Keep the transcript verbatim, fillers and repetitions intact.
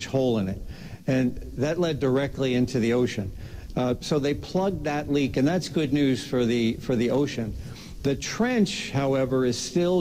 hole in it, and that led directly into the ocean. Uh, so they plugged that leak, and that's good news for the for the ocean. The trench, however, is still